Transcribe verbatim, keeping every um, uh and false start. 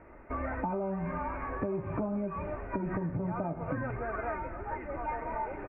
ale to już koniec tej konfrontacji.